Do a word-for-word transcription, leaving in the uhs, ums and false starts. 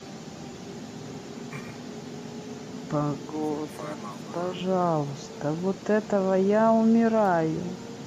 Погода, пожалуйста, вот этого я умираю.